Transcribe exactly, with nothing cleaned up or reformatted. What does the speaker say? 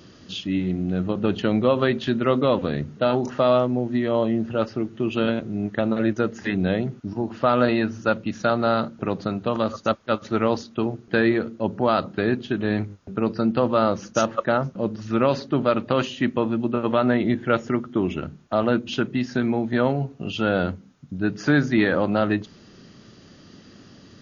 wodociągowej czy drogowej. Ta uchwała mówi o infrastrukturze kanalizacyjnej. W uchwale jest zapisana procentowa stawka wzrostu tej opłaty, czyli procentowa stawka od wzrostu wartości po wybudowanej infrastrukturze. Ale przepisy mówią, że decyzje o naliczeniu